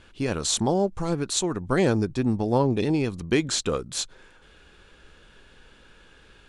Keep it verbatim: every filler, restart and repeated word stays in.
He had a small private sort of brand that didn't belong to any of the big studs.